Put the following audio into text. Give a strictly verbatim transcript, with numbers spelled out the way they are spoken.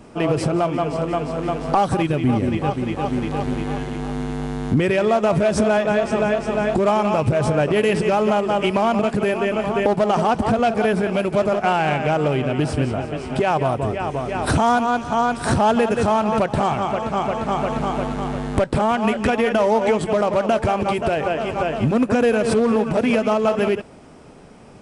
वसल्लम आखिरी नबी है। मेरे अल्लाह दा फैसला है, कुरान दा फैसला है। जेड़े इस गल नाल ईमान रख दे ओ भला हाथ खला करे से मैनू पता आया गल होई ना। बिस्मिल्लाह, क्या बात है। खान खालिद खान पठान पठान निक्का जेड़ा हो के उस बड़ा बड़ा काम कीता है। मुनकरे रसूल नू भरी अदालत दे विच